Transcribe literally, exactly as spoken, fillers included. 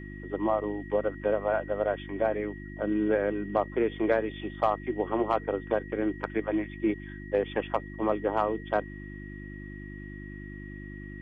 زمار و بۆرە دەڤرا شنگاری و باکتێریا شنگارێکی سافی بۆ هەموو هاتە ڕزگارکردن تقریبا نزیکی شەش هەفت کۆمەلگەها و چار